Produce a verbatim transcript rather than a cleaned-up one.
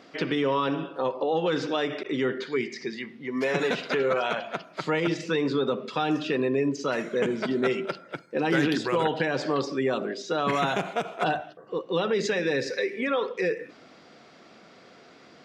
To be on, uh, always like your tweets because you you manage to uh, phrase things with a punch and an insight that is unique. And I Thank usually you, scroll past most of the others. So uh, uh, let me say this. You know, it,